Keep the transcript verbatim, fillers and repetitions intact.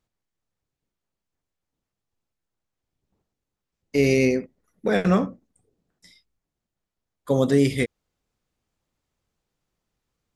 Eh, bueno, como te dije,